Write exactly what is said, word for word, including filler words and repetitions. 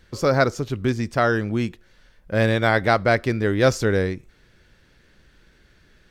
So I had a, such a busy, tiring week, and then I got back in there yesterday.